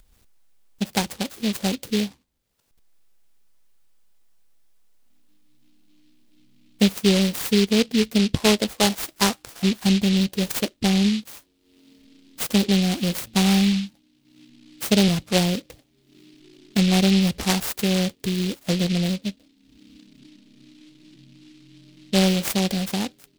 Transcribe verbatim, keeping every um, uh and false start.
ตัดละเอียดใส่เกลือIf you're seated, you can pull the flesh out from underneath your sit bones, straightening out your spine, sitting upright, and letting your posture be illuminated. Roll your shoulders up